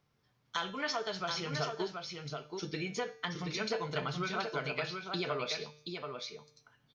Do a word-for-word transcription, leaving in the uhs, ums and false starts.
Algunes altres versions del C U P s'utilitzen en funcions de contramesures electròniques i avaluació.